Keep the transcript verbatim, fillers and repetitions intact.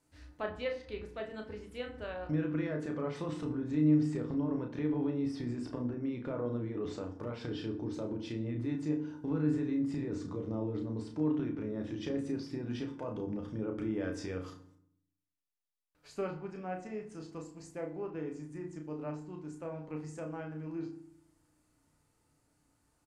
поддержки господина президента. Мероприятие прошло с соблюдением всех норм и требований в связи с пандемией коронавируса. Прошедшие курс обучения дети выразили интерес к горнолыжному спорту и принять участие в следующих подобных мероприятиях. Что ж, будем надеяться, что спустя годы эти дети подрастут и станут профессиональными лыжниками.